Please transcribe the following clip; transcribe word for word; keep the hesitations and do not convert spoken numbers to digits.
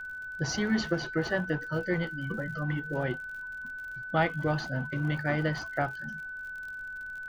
The series was presented alternately by Tommy Boyd, Mike Brosnan and Michaela Strachan.